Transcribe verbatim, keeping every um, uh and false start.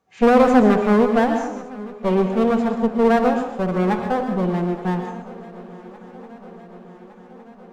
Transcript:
Flores hermafroditas, pedicelos articulados por debajo de la mitad.